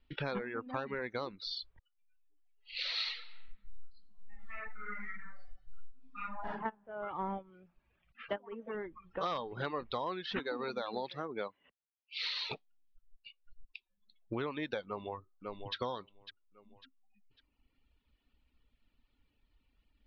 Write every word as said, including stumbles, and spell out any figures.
D-pad are your primary guns. I have the, um, that laser gun. Oh, Hammer of Dawn? You should have got rid of that a long time ago. We don't need that no more. No more. It's gone. No more. No more.